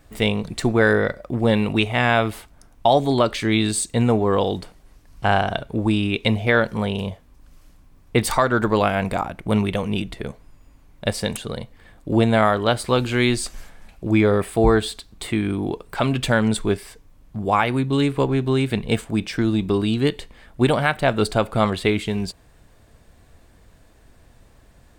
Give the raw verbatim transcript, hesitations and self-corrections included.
thing to where when we have all the luxuries in the world, uh, we inherently, it's harder to rely on God when we don't need to, essentially. When there are less luxuries, we are forced to come to terms with why we believe what we believe, and if we truly believe it. We don't have to have those tough conversations.